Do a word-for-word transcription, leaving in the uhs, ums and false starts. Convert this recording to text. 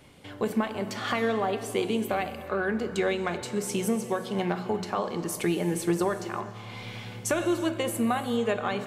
With my entire life savings that I earned during my two seasons working in the hotel industry in this resort town. So it was with this money that I